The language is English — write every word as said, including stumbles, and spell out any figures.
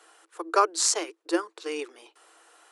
For God's sake, don't leave me.